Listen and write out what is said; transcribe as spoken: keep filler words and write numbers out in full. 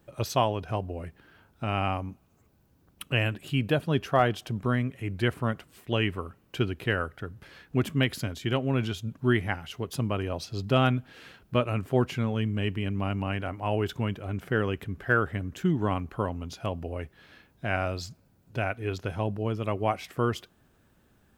a solid Hellboy. Um, and he definitely tries to bring a different flavor to the character, which makes sense. You don't want to just rehash what somebody else has done, but unfortunately, maybe in my mind, I'm always going to unfairly compare him to Ron Perlman's Hellboy, as that is the Hellboy that I watched first.